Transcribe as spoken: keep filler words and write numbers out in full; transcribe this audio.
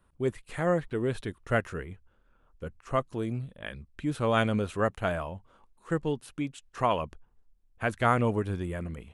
With characteristic treachery, the truckling and pusillanimous reptile crippled speech Trollope has gone over to the enemy.